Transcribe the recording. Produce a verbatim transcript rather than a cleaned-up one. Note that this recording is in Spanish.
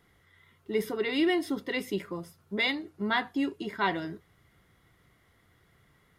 Le sobreviven sus tres hijos, Ben, Matthew y Harold.